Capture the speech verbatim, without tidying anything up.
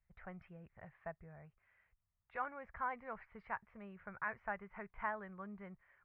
the twenty-eighth of February. John was kind enough to chat to me from outside his hotel in London